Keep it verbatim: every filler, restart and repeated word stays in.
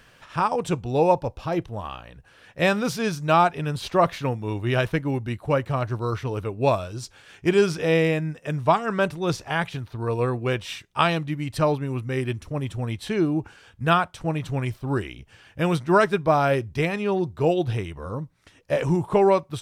How to Blow Up a Pipeline. And this is not an instructional movie. I think it would be quite controversial if it was. It is an environmentalist action thriller, which IMDb tells me was made in twenty twenty-two, not twenty twenty-three, and was directed by Daniel Goldhaber, who co-wrote the